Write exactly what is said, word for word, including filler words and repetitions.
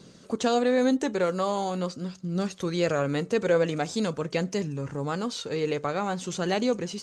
escuchado brevemente, pero no, no, no, no estudié realmente, pero me lo imagino, porque antes los romanos eh, le pagaban su salario precisamente